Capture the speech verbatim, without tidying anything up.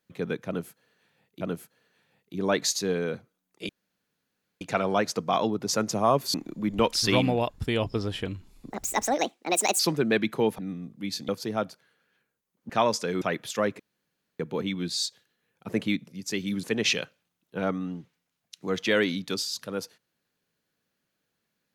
that kind of, kind of, he likes to, he, he kind of likes to battle with the centre halves. We'd not seen Rommel up the opposition. Absolutely, and it's, it's something maybe Cove in recent. Obviously, had McAllister type striker, but he was, I think he, you'd say he was finisher. Um, whereas Jerry, he does kind of